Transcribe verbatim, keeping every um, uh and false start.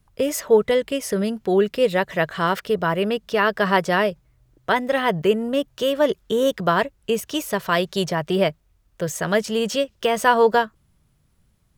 इस होटल के swimming pool के रखरखाव के बारे में क्या कहा जाए, पंद्रह दिन में केवल एक बार इसकी सफाई की जाती है, तो समझ लीजिए कैसा होगा।